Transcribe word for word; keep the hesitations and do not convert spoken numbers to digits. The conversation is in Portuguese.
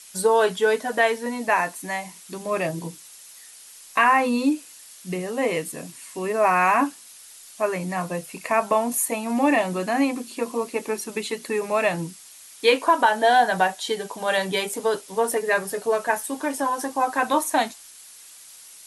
de oito a dez unidades, né, do morango. Aí, beleza, fui lá, falei, não, vai ficar bom sem o morango. Eu não lembro o que eu coloquei pra substituir o morango. E aí, com a banana batida com o morango, e aí, se você quiser, você coloca açúcar, se não, você coloca adoçante.